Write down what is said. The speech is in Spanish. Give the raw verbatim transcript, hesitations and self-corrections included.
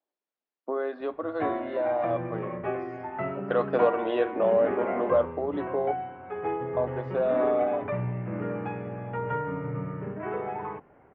Pues yo preferiría, pues, creo que dormir, ¿no? En un lugar público, aunque sea